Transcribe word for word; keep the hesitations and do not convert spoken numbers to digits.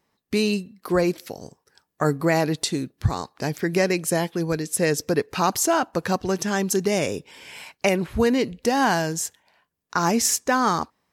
be grateful or gratitude prompt. I forget exactly what it says, but it pops up a couple of times a day. And when it does, I stop